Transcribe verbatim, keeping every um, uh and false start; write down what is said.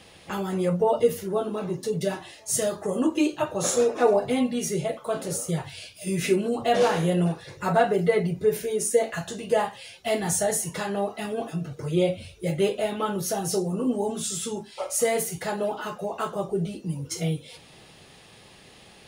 awane ebo efiri wonu ma betodwa se kro no bi akoso ewo N D C headquarters ya ehwehwemu eba ye no ababeda di pefe se atobiga e na sa sika no enwo empopoye ye de e ma no sanse wonu no wom susu se sika no akọ akwakodi ne nten